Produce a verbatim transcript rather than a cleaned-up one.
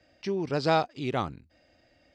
چوٗ Raza Iran.